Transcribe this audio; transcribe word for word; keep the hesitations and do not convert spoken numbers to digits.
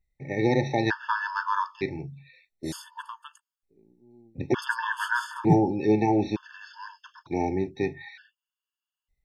Agora falha-me agora o termo. Não, eu não uso normalmente